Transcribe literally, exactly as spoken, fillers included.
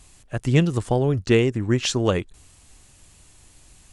At the end of the following day, they reached the lake.